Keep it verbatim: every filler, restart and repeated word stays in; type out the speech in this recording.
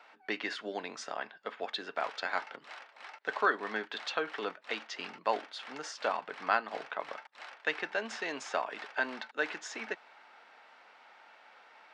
biggest warning sign of what is about to happen. The crew removed a total of eighteen bolts from the starboard manhole cover. They could then see inside, and they could see the